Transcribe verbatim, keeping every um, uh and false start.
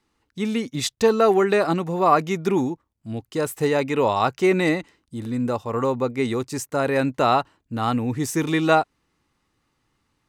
ಇಲ್ಲಿ ಇಷ್ಟೆಲ್ಲ ಒಳ್ಳೆ ಅನುಭವ ಆಗಿದ್ರೂ ಮುಖ್ಯಸ್ಥೆಯಾಗಿರೋ ಆಕೆನೇ ಇಲ್ಲಿಂದ ಹೊರಡೋ ಬಗ್ಗೆ ಯೋಚಿಸ್ತಾರೆ ಅಂತ ನಾನ್ ಊಹಿಸಿರ್ಲಿಲ್ಲ.